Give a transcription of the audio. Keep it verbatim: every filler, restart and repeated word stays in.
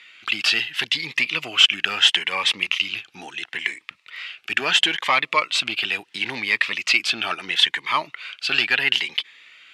blive til, fordi en del af vores lyttere støtter os med et lille månedligt beløb. Vil du også støtte Kvartibolt, så vi kan lave endnu mere kvalitetsindhold om F C København, så ligger der et link.